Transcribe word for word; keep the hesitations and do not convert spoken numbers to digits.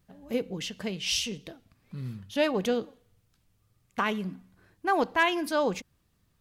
诶，我是可以试的，嗯，所以我就答应了。那我答应之后，我去